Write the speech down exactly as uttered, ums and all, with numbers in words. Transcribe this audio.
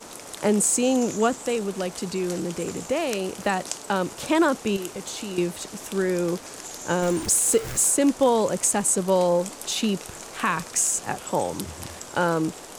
and seeing what they would like to do in the day-to-day that um, cannot be achieved through um, si- simple, accessible, cheap hacks at home. Um,